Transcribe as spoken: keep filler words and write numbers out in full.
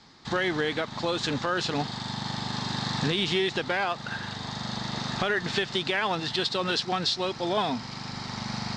spray rig up close and personal, and he's used about one hundred fifty gallons just on this one slope alone.